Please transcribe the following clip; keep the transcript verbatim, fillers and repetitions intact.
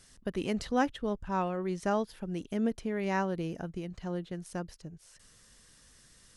but the intellectual power results from the immateriality of the intelligent substance.